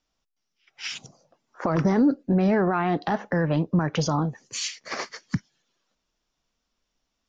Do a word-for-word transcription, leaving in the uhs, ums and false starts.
For them, Mayor Ryan F. Irving marches on.